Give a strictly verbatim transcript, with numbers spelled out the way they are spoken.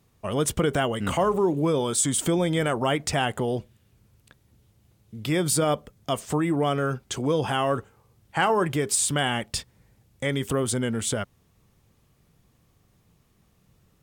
or let's put it that way, mm. Carver Willis, who's filling in at right tackle, gives up a free runner to Will Howard. Howard gets smacked, and he throws an interception.